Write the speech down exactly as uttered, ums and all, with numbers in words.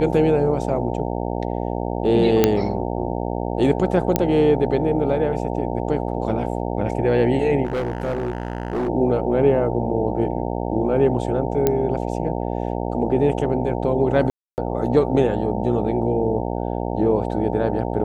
También a mí me pasaba mucho. Eh, y después te das cuenta que dependiendo del área, a veces te- después, ojalá, ojalá que te vaya bien y puedas montar un, una- un área como de, un área emocionante de la física, como que tienes que aprender todo muy rápido. Yo, mira, yo, yo no tengo, yo estudié terapias, pero